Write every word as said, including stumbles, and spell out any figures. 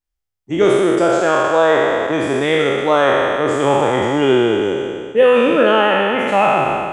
He goes through a touchdown play, gives the name of the play, goes through the whole thing. It's really good. Yeah, well, you and I, we've talked